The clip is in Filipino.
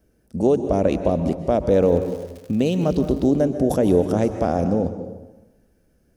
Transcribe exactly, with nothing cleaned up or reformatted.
Good para i-public pa, pero may matututunan po kayo kahit paano.